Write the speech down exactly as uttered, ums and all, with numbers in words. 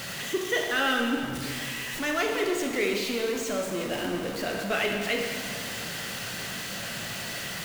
um, my wife might disagree. She always tells me that I'm a book snob, but I, I